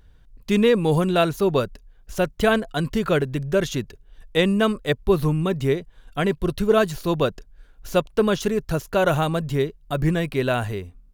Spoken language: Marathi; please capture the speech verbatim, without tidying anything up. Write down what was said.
तिने मोहनलालसोबत सथ्यान अंथिकड दिग्दर्शित एन्नम एप्पोझुममध्ये आणि पृथ्वीराजसोबत सप्तमश्री थस्कारहामध्ये अभिनय केला आहे.